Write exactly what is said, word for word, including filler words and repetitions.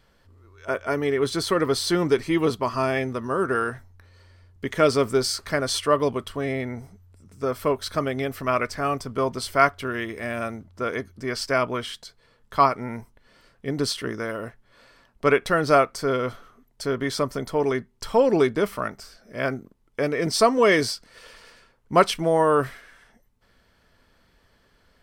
I, I mean, it was just sort of assumed that he was behind the murder because of this kind of struggle between the folks coming in from out of town to build this factory and the the established cotton industry there. But it turns out to to be something totally, totally different. And and in some ways, much more